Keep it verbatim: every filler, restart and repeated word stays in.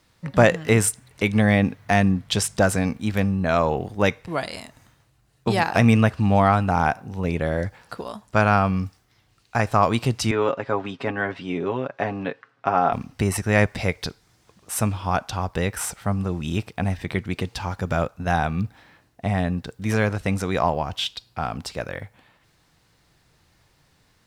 but mm-hmm. is ignorant and just doesn't even know. Like, right. Yeah. I mean, like, more on that later. Cool. But um, I thought we could do like a weekend review, and um, basically I picked some hot topics from the week, and I figured we could talk about them. And these are the things that we all watched um, together.